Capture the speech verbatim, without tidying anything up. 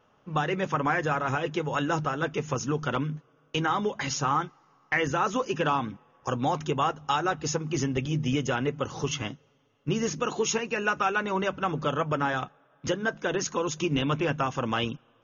बारे में फरमाया जा रहा है कि वो अल्लाह ताला के फजलो करम, इनाम व एहसान, एजाज व इकराम और मौत के बाद आला किस्म की जिंदगी दिए जाने पर खुश हैं। नीज इस पर खुश हैं कि अल्लाह ताला ने उन्हें अपना मुकर्रब बनाया, जन्नत का रिस्क और उसकी नेमतें अता फरमाई